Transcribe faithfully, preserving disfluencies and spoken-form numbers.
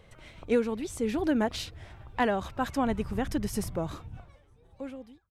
Et aujourd'hui, c'est jour de match. Alors, partons à la découverte de ce sport. Aujourd'hui...